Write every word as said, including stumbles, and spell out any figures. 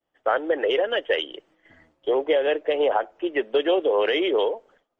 स्थान में नहीं रहना चाहिए, क्योंकि अगर कहीं हक की जद्दोजहद हो रही हो